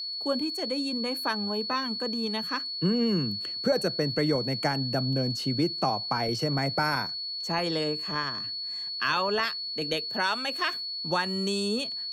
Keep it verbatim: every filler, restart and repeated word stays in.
ควรที่จะได้ยินได้ฟังไว้บ้างก็ดีนะคะอืมเพื่อจะเป็นประโยชน์ในการดำเนินชีวิตต่อไปใช่ไหมป้าใช่เลยค่ะเอาละเด็กๆพร้อมไหมคะวันนี้